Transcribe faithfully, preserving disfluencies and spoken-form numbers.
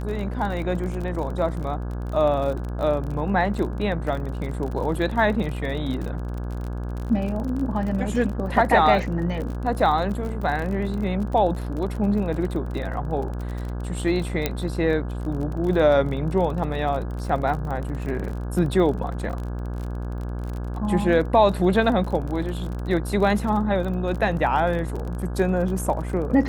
最近看了一个就是那种叫什么呃呃蒙买酒店，不知道你们听说过？我觉得它也挺悬疑的。没有，我好像没听说。他讲大概什么内容？他讲的就是反正就是一群暴徒冲进了这个酒店，然后就是一群这些无辜的民众，他们要想办法就是自救嘛，这样。就是暴徒真的很恐怖，就是有机关枪，还有那么多弹夹的那种，就真的是扫射。那